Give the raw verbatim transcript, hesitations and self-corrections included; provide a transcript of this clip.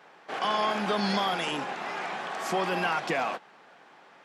On the money for the knockout.